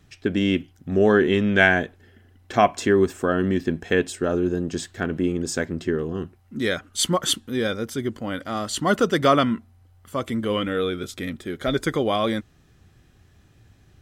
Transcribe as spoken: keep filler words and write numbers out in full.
to be more in that top tier with Freiermuth and Pitts rather than just kind of being in the second tier alone. Yeah, smart. Yeah, that's a good point. Uh, smart that they got him fucking going early this game too. Kind of took a while again.